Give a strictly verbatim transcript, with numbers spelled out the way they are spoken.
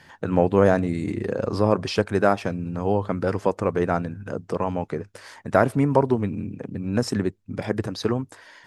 الموضوع يعني ظهر بالشكل ده عشان هو كان بقاله فترة بعيد عن الدراما وكده. انت عارف مين برضو من من الناس اللي بت- بحب تمثيلهم؟